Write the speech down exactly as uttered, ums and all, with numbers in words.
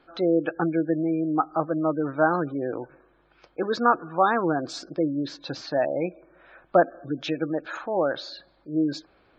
under the name of another value. It was not violence, they used to say, but legitimate force used